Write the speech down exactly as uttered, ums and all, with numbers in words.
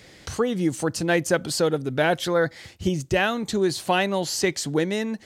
Preview for tonight's episode of The Bachelor. He's down to his final six women.